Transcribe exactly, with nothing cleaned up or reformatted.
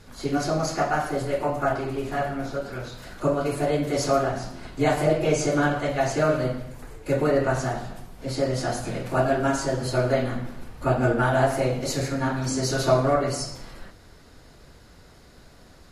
Si no somos capaces de compatibilizar nosotros como diferentes olas y hacer que ese mar tenga ese orden, ¿qué puede pasar? Ese desastre, cuando el mar se desordena, cuando el mar hace esos tsunamis, esos horrores.